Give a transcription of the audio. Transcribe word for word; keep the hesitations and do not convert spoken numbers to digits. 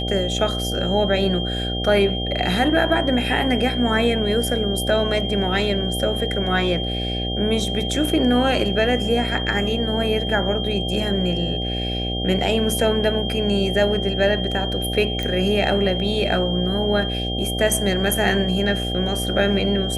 شخص هو بعينه. طيب هل بقى بعد ما يحقق نجاح معين ويوصل لمستوى مادي معين ومستوى فكر معين، مش بتشوفي ان هو البلد ليها حق عليه ان هو يرجع برضو يديها من ال... من اي مستوى من ده؟ ممكن يزود البلد بتاعته بفكر هي اولى بيه، او ان هو يستثمر مثلا هنا في مصر بقى، من انه